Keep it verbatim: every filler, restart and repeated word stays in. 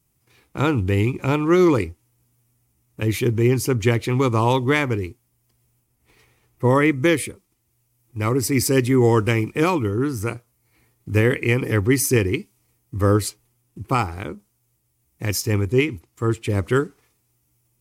and being unruly. They should be in subjection with all gravity. For a bishop, notice he said you ordain elders there in every city, verse five. That's Timothy, first chapter,